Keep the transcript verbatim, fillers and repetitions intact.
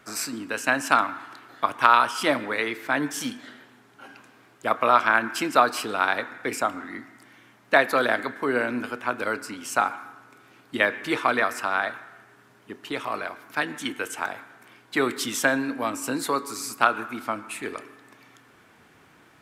只是你的山上，把它献为燔祭。亚伯拉罕清早起来，背上驴，带着两个仆人和他的儿子以撒，也劈好了柴，也劈好了燔祭的柴，就起身往神所指示他的地方去了。